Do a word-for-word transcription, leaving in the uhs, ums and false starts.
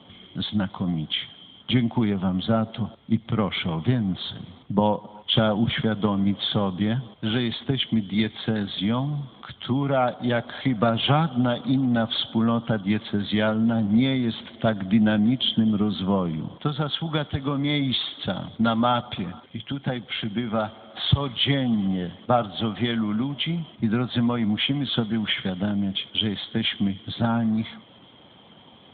znakomicie. Dziękuję wam za to i proszę o więcej, bo trzeba uświadomić sobie, że jesteśmy diecezją, która jak chyba żadna inna wspólnota diecezjalna nie jest w tak dynamicznym rozwoju. To zasługa tego miejsca na mapie i tutaj przybywa codziennie bardzo wielu ludzi i drodzy moi, musimy sobie uświadamiać, że jesteśmy za nich